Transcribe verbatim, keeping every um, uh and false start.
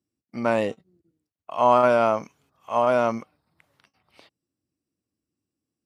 Mate, I am I am